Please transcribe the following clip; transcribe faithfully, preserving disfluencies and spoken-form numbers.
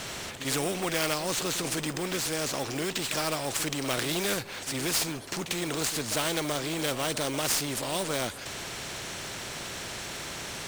Diese hochmoderne Ausrüstung für die Bundeswehr ist auch nötig, gerade auch für die Marine. Sie wissen, Putin rüstet seine Marine weiter massiv auf. Er